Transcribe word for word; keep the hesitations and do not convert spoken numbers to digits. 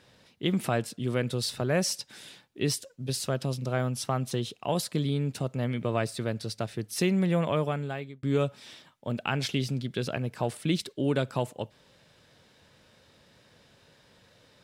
ebenfalls Juventus verlässt, ist bis zweitausenddreiundzwanzig ausgeliehen. Tottenham überweist Juventus dafür zehn Millionen Euro an Leihgebühr und anschließend gibt es eine Kaufpflicht oder Kaufoption.